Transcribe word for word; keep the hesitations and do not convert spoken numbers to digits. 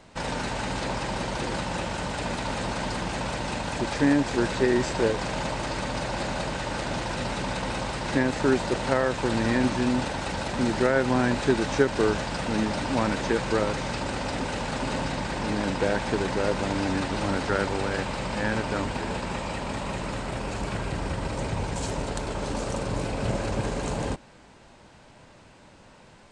the transfer case that transfers the power from the engine, from the driveline to the chipper when you want to chip brush, and then back to the driveline when you want to drive away, and a dump kit.